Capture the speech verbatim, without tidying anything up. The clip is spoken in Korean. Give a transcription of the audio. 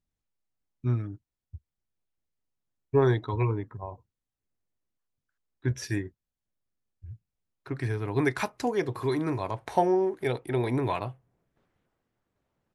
음, 그러니까, 그러니까. 그치. 그렇게 되더라. 근데 카톡에도 그거 있는 거 알아? 펑? 이런, 이런 거 있는 거 알아?